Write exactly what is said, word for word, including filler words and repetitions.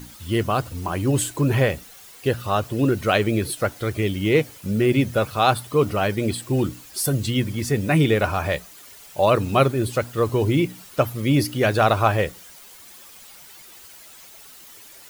ये बात मायूस कुन है कि खातून ड्राइविंग इंस्ट्रक्टर के लिए मेरी दरखास्त को ड्राइविंग स्कूल संजीदगी से नहीं ले रहा है और मर्द इंस्ट्रक्टरों को ही तफवीज़ किया जा रहा है।